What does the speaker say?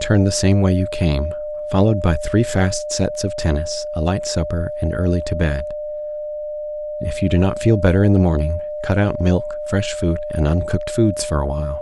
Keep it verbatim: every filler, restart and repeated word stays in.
Turn the same way you came, followed by three fast sets of tennis, a light supper, and early to bed. If you do not feel better in the morning, cut out milk, fresh fruit, and uncooked foods for a while.